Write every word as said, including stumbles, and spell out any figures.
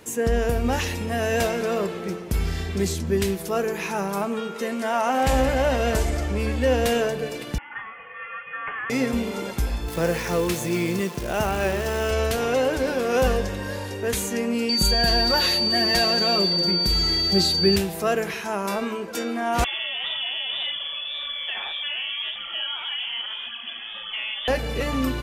سامحنا يا ربي مش بالفرحة عم تنعاد ميلادك، فرحة وزينة أعياد. بس إني سامحنا يا ربي مش بالفرحة عم تنعاد.